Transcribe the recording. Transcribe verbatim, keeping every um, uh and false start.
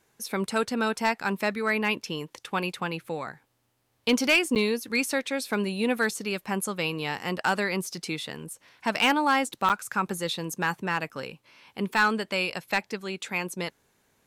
from Totemotech on February nineteenth, twenty twenty-four. In today's news, researchers from the University of Pennsylvania and other institutions have analyzed box compositions mathematically and found that they effectively transmit